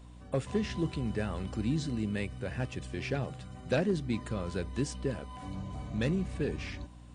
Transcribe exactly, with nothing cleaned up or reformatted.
A fish looking down could easily make the hatchetfish out. That is because at this depth, many fish